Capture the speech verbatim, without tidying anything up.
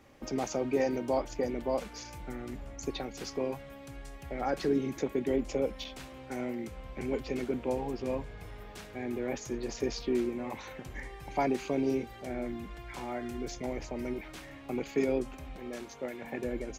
to myself, get in the box, get in the box. Um, it's a chance to score. Uh, actually, he took a great touch um, and whipped in a good ball as well. And the rest is just history, you know. I find it funny um, how I'm the smallest on the on the field, and then scoring a header against